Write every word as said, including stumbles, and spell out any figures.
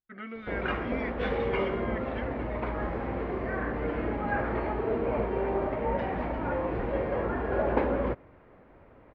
No lo de